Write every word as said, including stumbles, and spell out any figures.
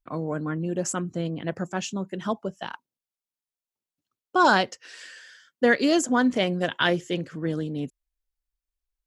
or when we're new to something, and a professional can help with that. But there is one thing that I think really needs